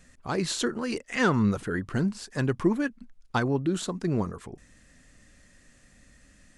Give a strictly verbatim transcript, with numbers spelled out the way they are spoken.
I certainly am the Fairy Prince, and to prove it, I will do something wonderful.